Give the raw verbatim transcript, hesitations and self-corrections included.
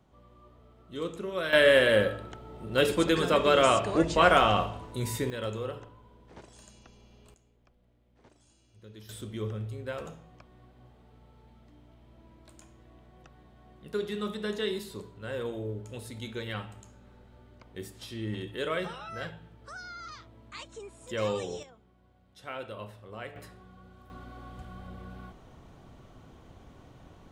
E outro é... Nós podemos agora upar a incineradora. Então deixa eu subir o ranking dela. Então de novidade é isso, né? Eu consegui ganhar este herói, né? Que é o Child of Light.